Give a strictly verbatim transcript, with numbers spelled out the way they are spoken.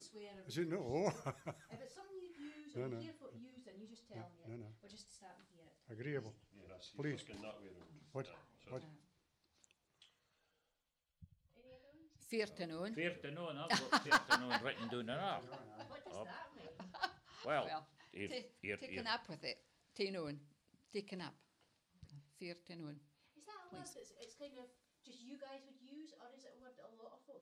swear. Is it no? If it's something you'd use or no, you no. hear what you use, then you just tell no, me. No, no. Or just start and hear it. Agreeable. Yeah, that's please. That way what? Uh, what? Any other ones? Feartenoon. Feartenoon. I've got Feartenoon written down there. What does oh. that mean? Well, well if, t- taken up with it. Tenoon. Taken up. Feartenoon. Is that a word that's it's kind of just you guys would use, or is it a word that a lot of folks